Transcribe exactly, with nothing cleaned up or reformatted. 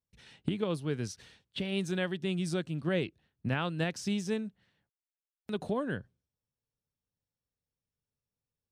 He goes with his chains and everything. He's looking great. Now next season, in the corner.